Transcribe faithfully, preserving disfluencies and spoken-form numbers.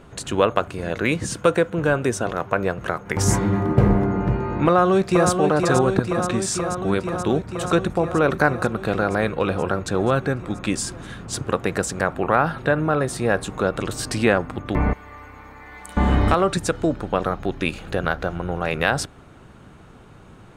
dijual pagi hari sebagai pengganti sarapan yang praktis. Melalui diaspora Jawa dan Bugis, kue batu juga dipopulerkan ke negara lain oleh orang Jawa dan Bugis, seperti ke Singapura dan Malaysia juga tersedia putu. Kalau dicepu berwarna putih dan ada menu lainnya